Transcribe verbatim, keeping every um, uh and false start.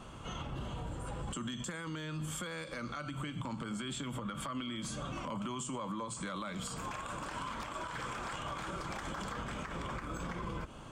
to determine fair and adequate compensation for the families of those who have lost their lives.